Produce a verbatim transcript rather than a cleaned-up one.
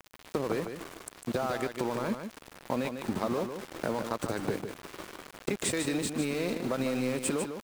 হবে যা আগের তুলনায় অনেক ভালো এবং হাতে থাকবে। ঠিক সেই জিনিস নিয়ে বানিয়ে নিয়েছিল